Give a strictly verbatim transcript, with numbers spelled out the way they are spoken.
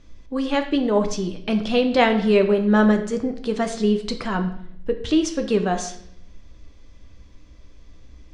We have been naughty and came down here when Mama didn't give us leave to come, but please forgive us.